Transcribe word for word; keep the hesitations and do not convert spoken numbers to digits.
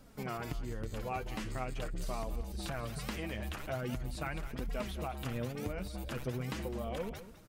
on here, the Logic project file with the sounds in it. Uh, you can sign up for the Dubspot mailing list at the link below.